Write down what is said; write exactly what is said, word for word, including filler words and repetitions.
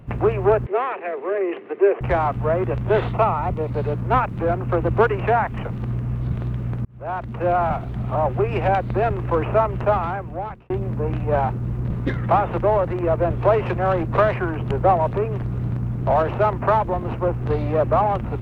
We would not have raised the discount rate at this time if it had not been for the British action. That uh, uh, we had been for some time watching the uh, possibility of inflationary pressures developing or some problems with the uh, balance of